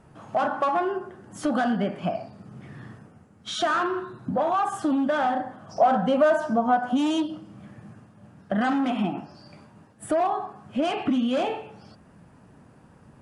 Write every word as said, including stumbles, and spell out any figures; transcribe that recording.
और पवन सुगंधित है। शाम बहुत सुंदर और दिवस बहुत ही रम्य है। सो हे प्रिय,